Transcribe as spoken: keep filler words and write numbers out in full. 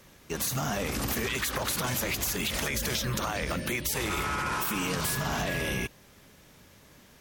zwei für Xbox dreihundertsechzig, PlayStation drei und P C. vier zwei